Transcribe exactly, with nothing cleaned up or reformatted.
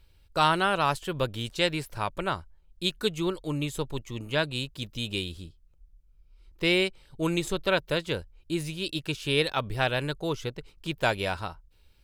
कान्हा राश्ट्री बगीचै दी स्थापना इक जून उन्नी सौ पचुंजा गी कीती गेई ही ते उन्नी सौ तरह्त्तर च इसगी इक शेर अभयारण्य घोशत कीता गेआ हा।